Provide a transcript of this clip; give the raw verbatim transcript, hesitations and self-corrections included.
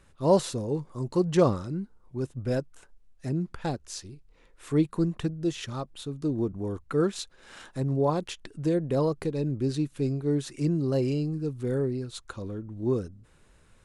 Also, Uncle John, with Beth and Patsy, frequented the shops of the woodworkers and watched their delicate and busy fingers inlaying the various colored wood.